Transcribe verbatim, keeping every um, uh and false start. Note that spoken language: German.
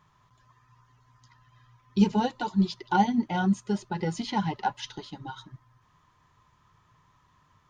Ihr wollt doch nicht allen Ernstes bei der Sicherheit Abstriche machen.